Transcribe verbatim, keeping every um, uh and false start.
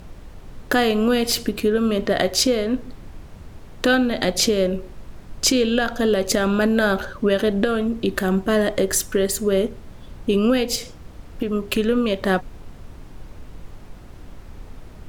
ka ingwec pi kilomita acel tone acel ci ilokke lacam manok wek idony i Kampala expressway ingwec pi kilomita